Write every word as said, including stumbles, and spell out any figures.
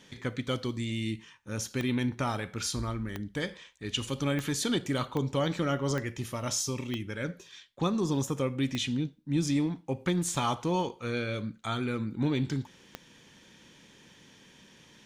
è capitato di eh, sperimentare personalmente e ci ho fatto una riflessione e ti racconto anche una cosa che ti farà sorridere. Quando sono stato al British Mu- Museum ho pensato eh, al momento in cui